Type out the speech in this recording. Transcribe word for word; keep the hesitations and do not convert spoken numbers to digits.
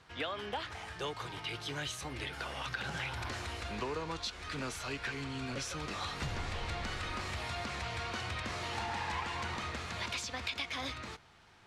呼んだ？どこに敵が潜んでるかわからない。ドラマチックな再会になりそうだ。私は戦う。